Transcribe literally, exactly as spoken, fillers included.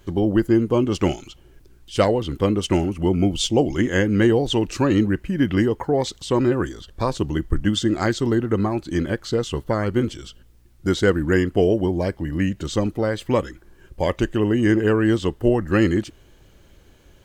within thunderstorms. Showers and thunderstorms will move slowly and may also train repeatedly across some areas, possibly producing isolated amounts in excess of five inches. This heavy rainfall will likely lead to some flash flooding, particularly in areas of poor drainage